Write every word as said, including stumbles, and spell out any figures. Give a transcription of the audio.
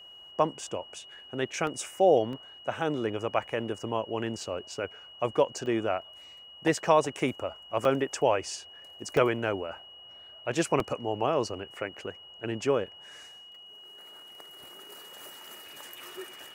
bump stops, and they transform the handling of the back end of the Mark one Insight. So I've got to do that. This car's a keeper. I've owned it twice. It's going nowhere. I just want to put more miles on it, frankly, and enjoy it.